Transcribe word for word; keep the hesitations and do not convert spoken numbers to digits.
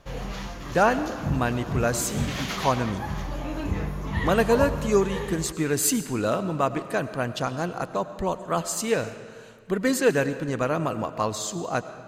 dan manipulasi ekonomi. Manakala teori konspirasi pula membabitkan perancangan atau plot rahsia, berbeza dari penyebaran maklumat palsu